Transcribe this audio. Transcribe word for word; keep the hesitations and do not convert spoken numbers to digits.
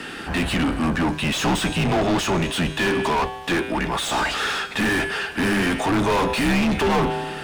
できる病気、小石脳胞症について伺っております。はい、で、えー、これが原因となる